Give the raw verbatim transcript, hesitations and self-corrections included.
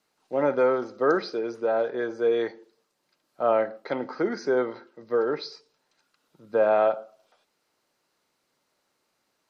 one of those verses that is a uh, conclusive verse that